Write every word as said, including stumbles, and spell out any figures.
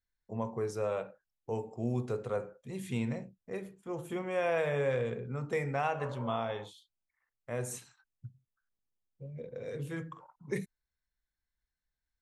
uma coisa oculta, tra- enfim, né? E o filme é, não tem nada demais. Essa,